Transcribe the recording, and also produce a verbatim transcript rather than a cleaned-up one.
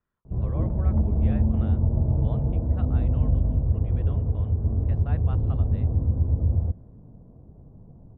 ঘৰৰ পৰা কঢ়িয়াই অনা বন শিক্ষা আইনৰ নতুন প্ৰতিবেদনখন হেঁচাই পাঠশালাতে